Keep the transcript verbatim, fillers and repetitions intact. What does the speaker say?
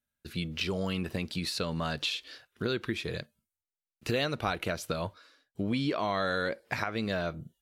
If you joined, thank you so much. Really appreciate it. Today on the podcast, though, we are having a